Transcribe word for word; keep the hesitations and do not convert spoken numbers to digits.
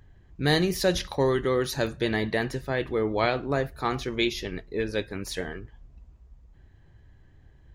Many such corridors have been identified where wildlife conservation is a concern.